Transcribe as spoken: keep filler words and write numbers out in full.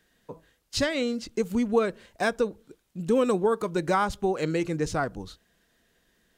change if we would, after doing the work of the gospel and making disciples?